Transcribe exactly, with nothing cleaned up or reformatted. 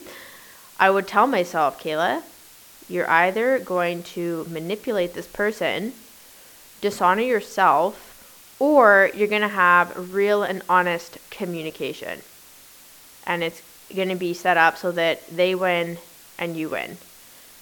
I would tell myself, Kayla, you're either going to manipulate this person, dishonor yourself, or you're going to have real and honest communication. And it's going to be set up so that they win and you win.